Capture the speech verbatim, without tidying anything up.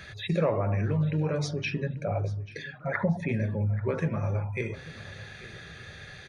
Si trova nell'Honduras occidentale, al confine con il Guatemala e